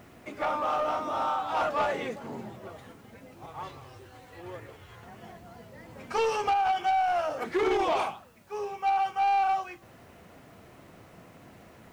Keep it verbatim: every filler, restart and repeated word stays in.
Kama lama abaiku. Kumama! Kuma!